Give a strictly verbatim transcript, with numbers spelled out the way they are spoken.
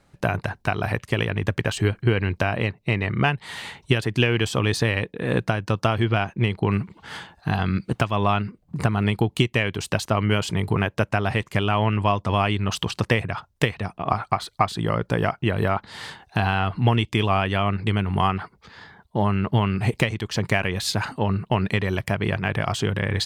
tällä hetkellä ja niitä pitäisi hyödyntää en, enemmän. Ja sitten löydös oli se, tai tota, hyvä niin kuin, äm, tavallaan tämän niin kuin kiteytys tästä on myös, niin kuin, että tällä hetkellä on valtavaa innostusta tehdä, tehdä asioita ja, ja, ja ää, moni tilaaja on nimenomaan on, on kehityksen kärjessä, on, on edelläkävijä näiden asioiden